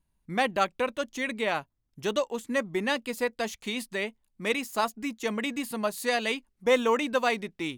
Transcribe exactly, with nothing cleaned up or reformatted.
ਮੈਂ ਡਾਕਟਰ ਤੋਂ ਚਿੜ ਗਿਆ ਜਦੋਂ ਉਸ ਨੇ ਬਿਨਾਂ ਕਿਸੇ ਤਸ਼ਖ਼ੀਸ ਦੇ ਮੇਰੀ ਸੱਸ ਦੀ ਚਮੜੀ ਦੀ ਸਮੱਸਿਆ ਲਈ ਬੇਲੋੜੀ ਦਵਾਈ ਦਿੱਤੀ।